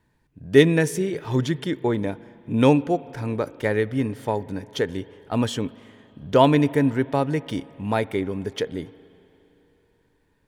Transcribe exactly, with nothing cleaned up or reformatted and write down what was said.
ꯗꯤꯟ ꯑꯁꯤ ꯍꯧꯖꯤꯛꯀꯤ ꯑꯣꯏꯅ ꯅꯣꯡꯄꯣꯛ ꯊꯪꯕ ꯀꯦꯔꯤꯕꯤꯌꯟ ꯐꯥꯎꯗꯨꯅ ꯆꯠꯂꯤ ꯑꯃꯁꯨꯡ ꯗꯣꯃꯤꯅꯤꯀꯟ ꯔꯤꯄꯕ꯭ꯂꯤꯛꯀꯤ ꯃꯥꯏꯀꯩꯔꯣꯝꯗ ꯆꯠꯂꯤ꯫